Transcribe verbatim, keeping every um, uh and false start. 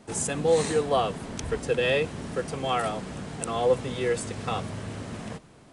The symbol of your love for today, for tomorrow, and all of the years to come.